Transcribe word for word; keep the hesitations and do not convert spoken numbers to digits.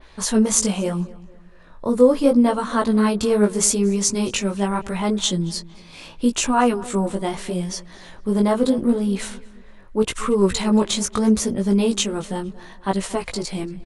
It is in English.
As for Mister Hale, although he had never had an idea of the serious nature of their apprehensions, he triumphed over their fears with an evident relief, which proved how much his glimpse into the nature of them had affected him.